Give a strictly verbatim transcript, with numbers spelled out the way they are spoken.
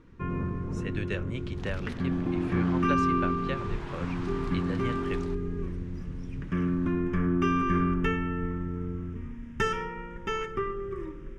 Ces deux derniers quittèrent l'équipe et furent remplacés par Pierre Desproges et Daniel Prévost.